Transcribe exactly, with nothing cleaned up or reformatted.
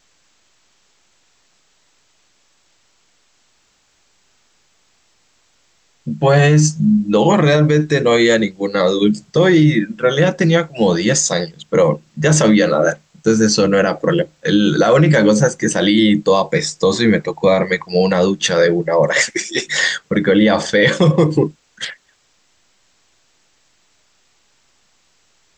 Pues no, realmente no había ningún adulto y en realidad tenía como diez años, pero ya sabía nadar, entonces eso no era problema. El- la única cosa es que salí todo apestoso y me tocó darme como una ducha de una hora, porque olía feo.